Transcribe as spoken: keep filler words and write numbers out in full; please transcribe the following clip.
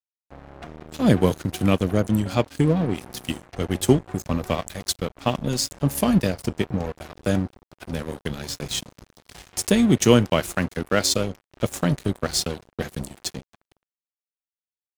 Hi, welcome to another Revenue Hub Who Are We interview, where we talk with one of our expert partners and find out a bit more about them and their organisation. Today we're joined by Franco Grasso of Franco Grasso Revenue Team.